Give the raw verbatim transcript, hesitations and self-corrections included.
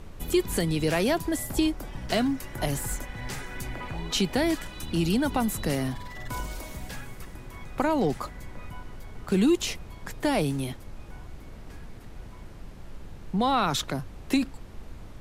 Птица невероятности эм эс. Читает Ирина Панская. Пролог. Ключ к тайне. Машка, ты